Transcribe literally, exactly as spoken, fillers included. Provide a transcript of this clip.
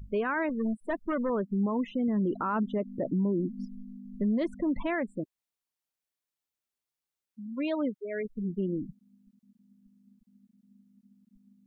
They are as inseparable as motion and the object that moves. And this comparison is really very convenient.